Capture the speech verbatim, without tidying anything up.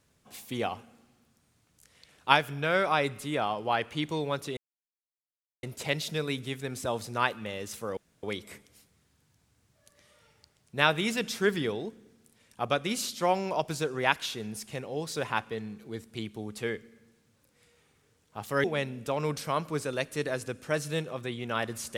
fear. I have no idea why people want to intentionally give themselves nightmares for a week. Now, these are trivial, uh, but these strong opposite reactions can also happen with people too. Uh, for when Donald Trump was elected as the President of the United States,